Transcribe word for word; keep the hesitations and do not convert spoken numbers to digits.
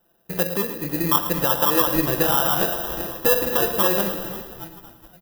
सब कुछ easily market जाता हुआ अभी नजर आ रहा है।